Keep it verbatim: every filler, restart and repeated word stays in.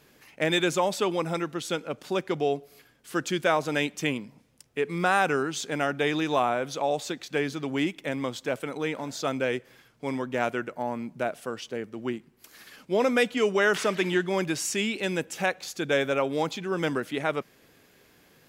And it is also one hundred percent applicable for two thousand eighteen. It matters in our daily lives all six days of the week, and most definitely on Sunday when we're gathered on that first day of the week. I want to make you aware of something you're going to see in the text today that I want you to remember. If you have a